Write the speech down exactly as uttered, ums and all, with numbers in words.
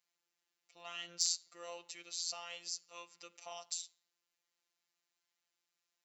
Plants grow to the size of the pot.